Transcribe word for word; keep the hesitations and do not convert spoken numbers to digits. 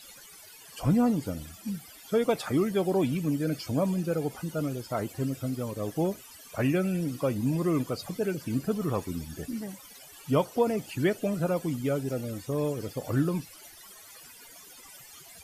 전혀 아니잖아요. 음. 저희가 자율적으로 이 문제는 중한 문제라고 판단을 해서 아이템을 선정을 하고 관련과 인물을 그러니까 섭외를 해서 인터뷰를 하고 있는데 네. 여권의 기획공사라고 이야기를 하면서 그래서 언론